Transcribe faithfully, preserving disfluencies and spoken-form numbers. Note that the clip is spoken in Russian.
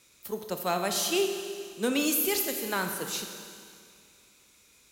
фруктов и овощей, но Министерство финансов считает,